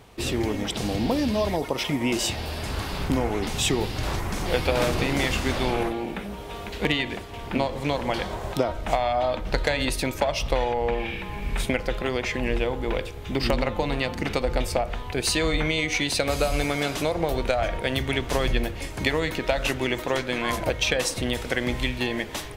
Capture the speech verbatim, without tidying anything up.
Сегодня, что мол, мы нормал прошли весь новый, все. Это ты имеешь в виду рейды но в нормале? Да. А такая есть инфа, что смертокрыла еще нельзя убивать. Душа mm-hmm. дракона не открыта до конца. То есть все имеющиеся на данный момент нормалы, да, они были пройдены. Героики также были пройдены отчасти некоторыми гильдиями.